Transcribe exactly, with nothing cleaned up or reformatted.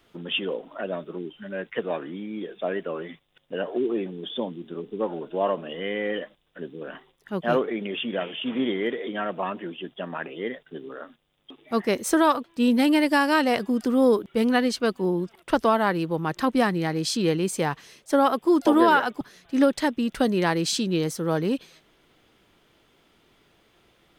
မရှိတော့အဲဒါသူတို့နည်းနည်းခက်သွားပြီစာရေးတော်လေးဒါအိုးအိမ်ကိုစွန့်ပြီးသူတို့ဒီဘက်ကိုသွားတော့မယ်တဲ့အဲ့လိုပြောတာဟုတ်ကဲ့အဲ့လိုအိမ်တွေရှိတာရှိသေးတယ်တဲ့အိမ်ကတော့ဘာမှမဖြစ်ဘူးကြံပါတယ်တဲ့အဲ့လိုပြောတာဟုတ်ကဲ့ဆိုတော့ဒီနိုင်ငံတကာကလည်းအခုသူတို့ဘင်္ဂလားဒေ့ရှ်ဘက်ကိုထွက်သွားတာတွေပေါ်မှာထောက်ပြနေတာတွေရှိတယ်လေဆရာဆိုတော့အခုသူတို့ကအခုဒီလိုထပ်ပြီးထွက်နေတာတွေရှိနေတယ်ဆိုတော့လေ